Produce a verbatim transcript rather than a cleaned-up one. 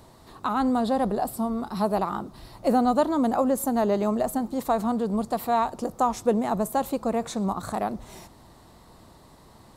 عن ما جرى بالأسهم هذا العام. إذا نظرنا من أول السنة لليوم الإس أند بي خمسمئة مرتفع ثلاثة عشر بالمئة، بس صار في كوركشن مؤخرا.